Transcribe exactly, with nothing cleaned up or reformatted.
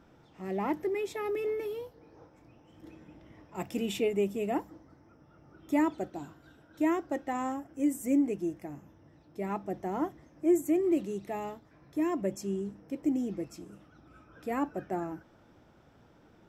हालात में शामिल नहीं। आखिरी शेर देखिएगा। क्या पता, क्या पता इस जिंदगी का, क्या पता इस जिंदगी का, क्या बची कितनी बची, क्या पता